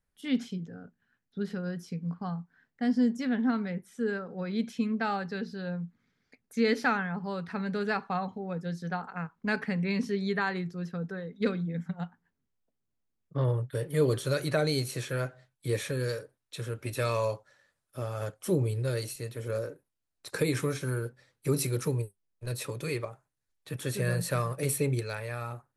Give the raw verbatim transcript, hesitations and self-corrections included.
具体的足球的情况，但是基本上每次我一听到就是街上，然后他们都在欢呼，我就知道啊，那肯定是意大利足球队又赢了。嗯，对，因为我知道意大利其实也是就是比较呃著名的一些，就是可以说是有几个著名的球队吧。就之是的，是前像 的，A C 米兰呀，